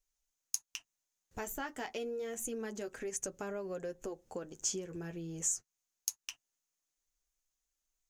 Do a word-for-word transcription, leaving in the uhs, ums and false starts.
Pasaka en nyasi ma Jokristo paro godo tho kod chier mar Yesu.